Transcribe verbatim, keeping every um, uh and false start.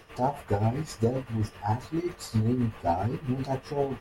Tough Guys dealt with athletes named Guy, not actual